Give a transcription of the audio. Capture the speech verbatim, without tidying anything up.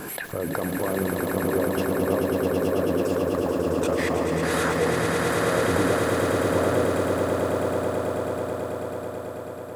компании,